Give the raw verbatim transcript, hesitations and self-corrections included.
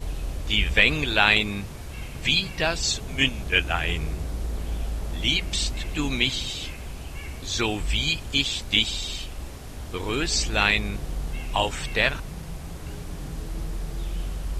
Die Wänglein wie das Mündelein. Liebst du mich, so wie ich dich, Röslein auf der